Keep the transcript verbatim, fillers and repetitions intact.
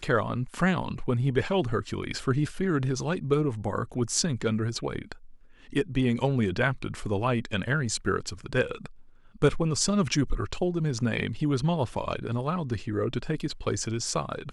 Charon frowned when he beheld Hercules, for he feared his light boat of bark would sink under his weight, it being only adapted for the light and airy spirits of the dead. But when the son of Jupiter told him his name, he was mollified and allowed the hero to take his place at his side.